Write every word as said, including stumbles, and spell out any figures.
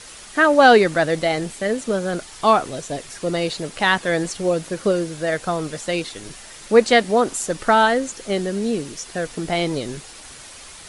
How well your brother dances was an artless exclamation of Catherine's towards the close of their conversation, which at once surprised and amused her companion.